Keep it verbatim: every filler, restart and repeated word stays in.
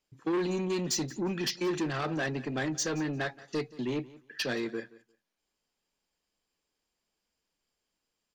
Die Pollinien sind ungestielt und haben eine gemeinsame nackte Klebscheibe.